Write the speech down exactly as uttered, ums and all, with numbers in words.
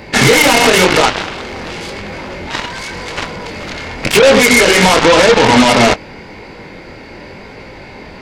यही आपका योगदान। जो भी कलिमा को है वो हमारा